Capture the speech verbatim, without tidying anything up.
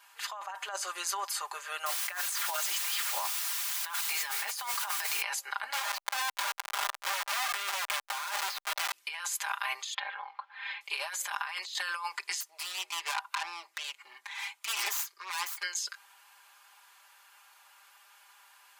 Frau Wattler sowieso zur Gewöhnung ganz vorsichtig vor. Nach dieser Messung haben wir die ersten Anhaltspunkte. Erste Einstellung. Die erste Einstellung ist die, die wir anbieten. Die ist meistens